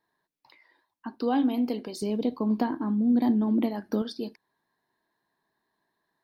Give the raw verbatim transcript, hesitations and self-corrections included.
Actualment el pessebre compta amb un gran nombre d'actors i actrius.